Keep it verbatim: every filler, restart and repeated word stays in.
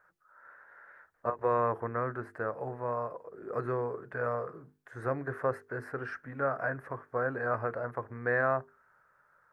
Aber Ronaldo ist der over, also der zusammengefasst bessere Spieler, einfach weil er halt einfach mehr